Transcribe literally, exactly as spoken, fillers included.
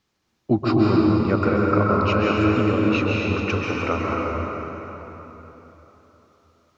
Uczułem, jak ręka Andrzeja wpija mi się kurczowo w ramię.